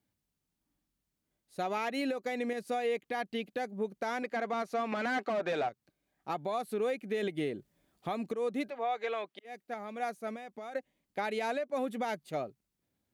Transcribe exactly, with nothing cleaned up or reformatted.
सवारी लोकनि में सँ एकटा टिकटक भुगतान करबासँ मना कऽ देलक आ बस रोकि देल गेल। हम क्रोधित भऽ गेलहुँ किएक तऽ हमरा समय पर कार्यालय पहुँचबाक छल।